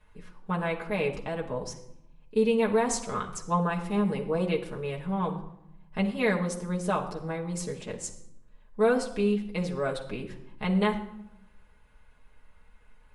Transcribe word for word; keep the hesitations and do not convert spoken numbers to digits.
when I craved edibles, eating at restaurants while my family waited for me at home. And here was the result of my researches. Roast beef is roast beef, and nothing